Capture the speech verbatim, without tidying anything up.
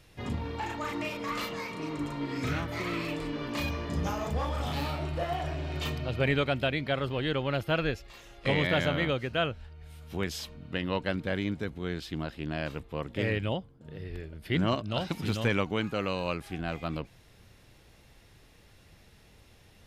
Has venido cantarín, Carlos Boyero, buenas tardes. ¿Cómo eh, estás, amigo? ¿Qué tal? Pues vengo cantarín, te puedes imaginar por qué. Eh, no, eh, en fin, no. no pues no. Te lo cuento luego al final cuando